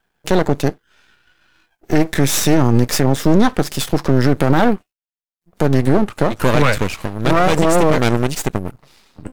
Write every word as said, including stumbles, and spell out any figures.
qu'elle à côté. Et que c'est un excellent souvenir, parce qu'il se trouve que le jeu est pas mal. Pas dégueu, en tout cas. Correct, ouais. Ouais, je crois. On m'a ouais, dit ouais, que c'était ouais. pas mal, on m'a dit que c'était pas mal.